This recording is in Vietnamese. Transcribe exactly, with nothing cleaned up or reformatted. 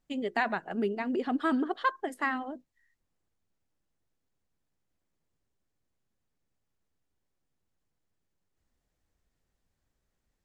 khi người ta bảo là mình đang bị hâm hâm hấp hấp hay sao ấy.